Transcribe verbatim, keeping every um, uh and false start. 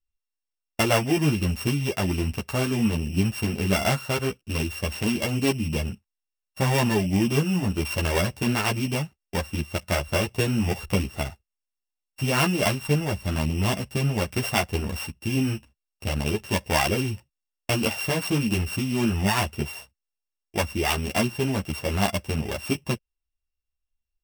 العبور الجنسي أو الانتقال من جنس إلى آخر ليس شيئا جديدا، فهو موجود منذ سنوات عديدة وفي ثقافات مختلفة. في عام ألف وثمانمائة وتسعة وستين كان يطلق عليه الإحساس الجنسي المعاكس، وفي عام ألف وتسعمائة وستة